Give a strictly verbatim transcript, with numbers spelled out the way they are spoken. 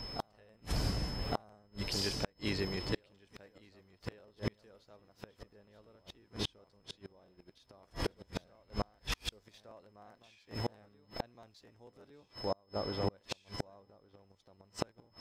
and you can just pick easy mutate. You can just pick easy mutators. Mutators haven't affected any other achievements, so I don't see why they would start the match. So if you start the match um, in Man City video, wow, that was almost wow, that was almost a month ago.